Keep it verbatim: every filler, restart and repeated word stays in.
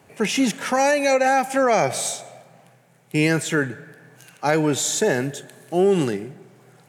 for she's crying out after us." He answered, "I was sent only